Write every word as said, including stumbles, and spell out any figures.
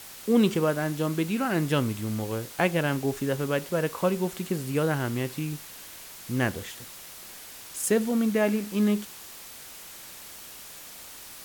اونی که باید انجام بدی رو انجام میدی اون موقع. اگرم گفتی دفعه بعدی برای کاری گفتی که زیاد اهمیتی نداشته. سومین دلیل اینه